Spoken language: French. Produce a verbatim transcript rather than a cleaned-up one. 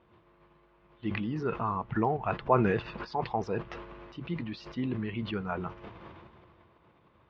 L'église a un plan à trois nefs sans transept, typique du style méridional.